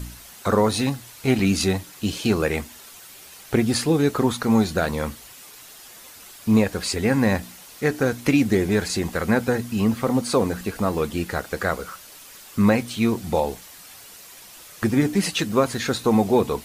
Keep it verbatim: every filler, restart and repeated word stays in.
Рози, Элизе и Хиллари. Предисловие к русскому изданию. Метавселенная – это три дэ-версия интернета и информационных технологий как таковых. Мэтью Болл. К две тысячи двадцать шестому году